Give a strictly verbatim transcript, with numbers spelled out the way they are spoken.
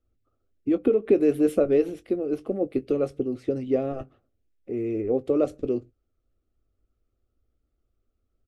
Yo creo que desde esa vez es que es como que todas las producciones ya, eh, o todas las produ-